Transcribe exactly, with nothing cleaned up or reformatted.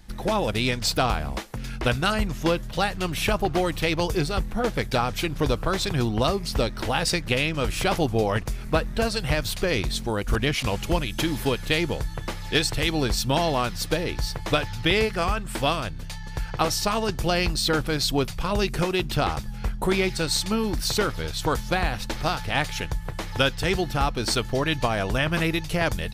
quality, and style. The nine foot Platinum Shuffleboard table is a perfect option for the person who loves the classic game of shuffleboard but doesn't have space for a traditional twenty-two foot table. This table is small on space, but big on fun. A solid playing surface with poly-coated top creates a smooth surface for fast puck action. The tabletop is supported by a laminated cabinet